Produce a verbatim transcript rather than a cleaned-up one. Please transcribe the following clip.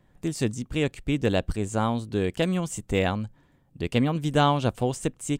Il se dit préoccupé de la présence de camions-citernes, de camions de vidange à fosse septique